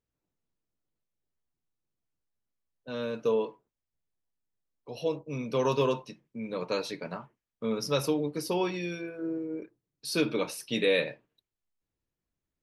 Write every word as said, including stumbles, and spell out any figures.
うーんと、こうほん、うん、ドロドロっていうのが正しいかな。うん、まあ、そう、僕そういうスープが好きで、